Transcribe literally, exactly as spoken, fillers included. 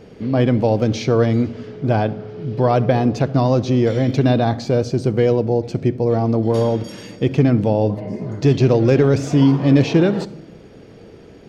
It might involve ensuring that broadband technology or internet access is available to people around the world. It can involve digital literacy initiatives.